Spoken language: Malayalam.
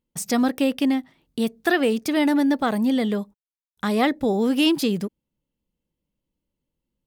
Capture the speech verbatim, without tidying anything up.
കസ്റ്റമർ കേക്കിന് എത്ര വെയിറ്റ് വേണമെന്ന് പറഞ്ഞില്ലല്ലോ. അയാൾ പോവുകേം ചെയ്തു.